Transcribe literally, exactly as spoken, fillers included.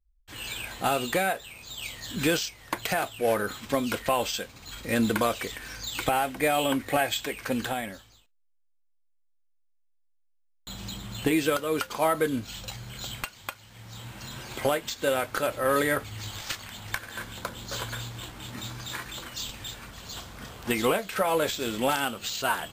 I've got just tap water from the faucet in the bucket, five gallon plastic container. These are those carbon plates that I cut earlier. The electrolysis is line of sight.